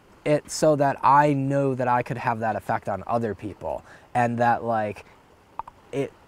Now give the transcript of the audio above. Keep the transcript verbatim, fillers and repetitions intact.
it so that I know that I could have that effect on other people, and that like it